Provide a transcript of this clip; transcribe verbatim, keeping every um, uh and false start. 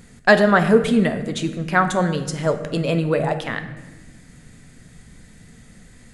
Adam, I hope you know that you can count on me to help in any way I can.